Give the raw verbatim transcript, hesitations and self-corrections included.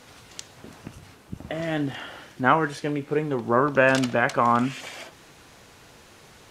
And now we're just going to be putting the rubber band back on.